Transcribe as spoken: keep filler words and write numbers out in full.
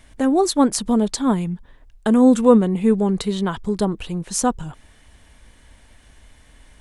There was once upon a time an old woman who wanted an apple dumpling for supper.